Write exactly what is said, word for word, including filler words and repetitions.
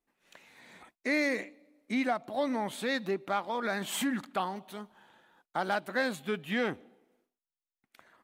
Et il a prononcé des paroles insultantes à l'adresse de Dieu.